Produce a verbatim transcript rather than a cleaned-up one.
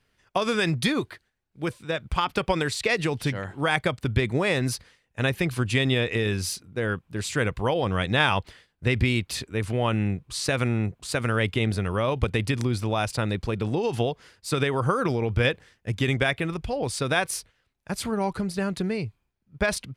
other than Duke, with that popped up on their schedule to sure. rack up the big wins. And I think Virginia is they're they're straight up rolling right now. They beat they've won seven seven or eight games in a row, but they did lose the last time they played to Louisville, so they were hurt a little bit at getting back into the polls. So that's that's where it all comes down to me. Best